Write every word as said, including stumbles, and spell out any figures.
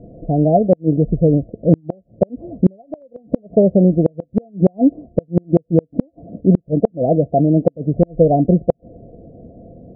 Shanghái dos mil dieciséis en Boston, medalla de bronce en los Juegos Olímpicos de Pyongyang dos mil dieciocho y diferentes medallas también en competiciones de Grand Prix.